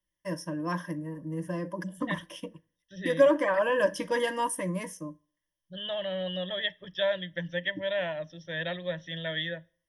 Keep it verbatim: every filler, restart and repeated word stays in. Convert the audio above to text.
medio salvaje en, en esa época, porque yo Sí. creo que ahora los chicos ya no hacen eso. No, no, no, no lo había escuchado ni pensé que fuera a suceder algo así en la vida.